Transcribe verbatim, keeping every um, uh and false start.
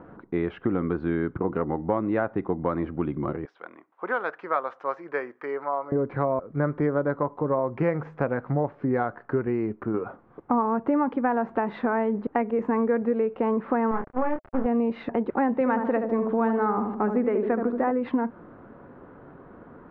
és különböző programokban, játékokban és bulikban részt venni. Hogyan lett kiválasztva az idei téma, ami, hogyha nem tévedek, akkor a gangsterek, maffiák köré épül? A téma kiválasztása egy egészen gördülékeny folyamat volt, ugyanis egy olyan témát szerettünk volna az idei Februtálisnak,